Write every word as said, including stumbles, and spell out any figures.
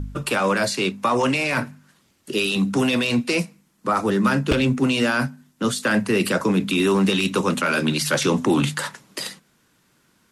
que ahora se pavonea eh, impunemente bajo el manto de la impunidad, no obstante de que ha cometido un delito contra la administración pública.